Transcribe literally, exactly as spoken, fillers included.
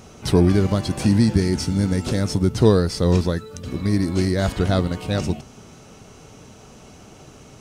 tour. We did a bunch of T V dates, and then they canceled the tour. So it was like immediately after having a canceled